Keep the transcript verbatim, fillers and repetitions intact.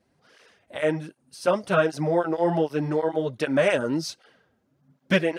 and sometimes more normal than normal demands, but in